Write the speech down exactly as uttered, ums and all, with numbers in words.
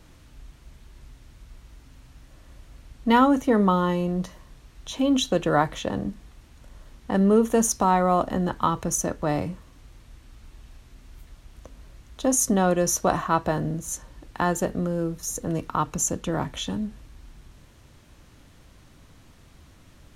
Now with your mind, change the direction and move the spiral in the opposite way. Just notice what happens as it moves in the opposite direction.